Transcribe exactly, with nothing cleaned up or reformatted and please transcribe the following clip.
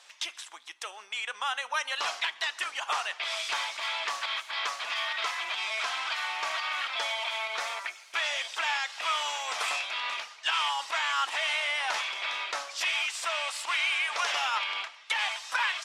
Chicks where you don't need a money when you look like that, do you, honey? Big black boots, long brown hair. She's so sweet with a get back.